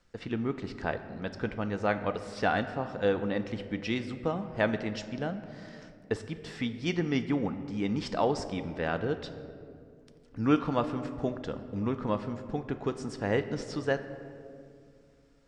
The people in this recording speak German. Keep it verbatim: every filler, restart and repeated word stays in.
viele Möglichkeiten. Jetzt könnte man ja sagen, oh, das ist ja einfach, äh, unendlich Budget, super, her mit den Spielern. Es gibt für jede Million, die ihr nicht ausgeben werdet, null Komma fünf Punkte. Um null Komma fünf Punkte kurz ins Verhältnis zu setzen,